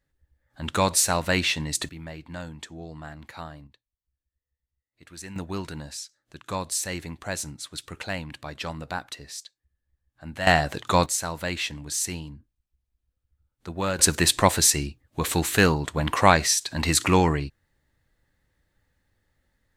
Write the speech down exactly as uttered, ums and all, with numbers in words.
and God's salvation is to be made known to all mankind. It was in the wilderness that God's saving presence was proclaimed by John the Baptist, and there that God's salvation was seen. The words of this prophecy were fulfilled when Christ and his glory